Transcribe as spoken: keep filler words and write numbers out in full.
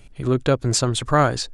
He looked up in some surprise.